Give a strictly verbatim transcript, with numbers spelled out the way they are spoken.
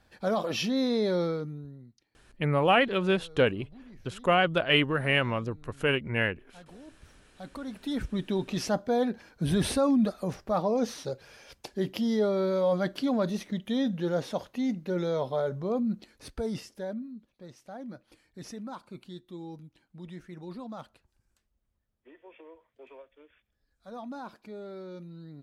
In the light of this study, describe the Abraham of the prophetic narratives. Un collectif plutôt qui s'appelle The Sound of Paros et qui, euh, avec qui on va discuter de la sortie de leur album Space Time. Space Time. Et c'est Marc qui est au bout du fil. Bonjour Marc. Oui, bonjour. Bonjour à tous. Alors Marc, euh,